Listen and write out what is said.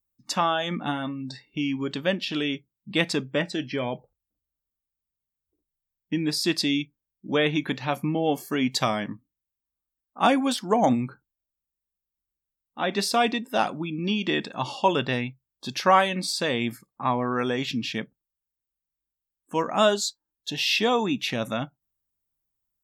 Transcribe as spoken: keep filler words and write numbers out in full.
time and he would eventually get a better job in the city where he could have more free time. I was wrong. I decided that we needed a holiday to try and save our relationship. For us to show each other